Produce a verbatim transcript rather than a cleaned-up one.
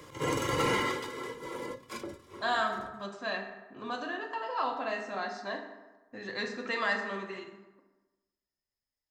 Ah, boto fé. No Madureira tá legal, parece, eu acho, né? Eu, já- eu escutei mais o nome dele.